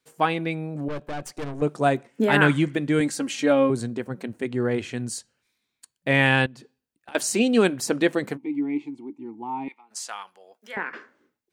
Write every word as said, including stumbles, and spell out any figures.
finding what that's going to look like. Yeah. I know you've been doing some shows in different configurations, and I've seen you in some different configurations with your live ensemble. Yeah.